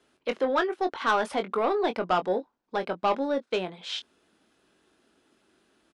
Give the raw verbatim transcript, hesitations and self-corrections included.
If the wonderful palace had grown like a bubble, like a bubble it vanished.